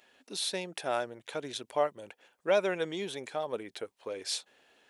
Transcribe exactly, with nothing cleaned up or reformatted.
At the same time, in Cuddy's apartment, rather an amusing comedy took place.